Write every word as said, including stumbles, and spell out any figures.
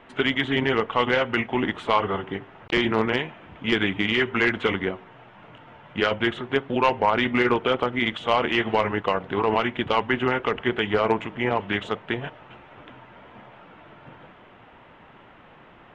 इस तरीके से इन्हें रखा गया बिल्कुल इकसार करके। ये इन्होंने ये देखिए ये ब्लेड चल गया, ये आप देख सकते हैं पूरा बाहरी ब्लेड होता है ताकि इकसार एक बार में काट दे। और हमारी किताबें जो है कट के तैयार हो चुकी हैं, आप देख सकते हैं।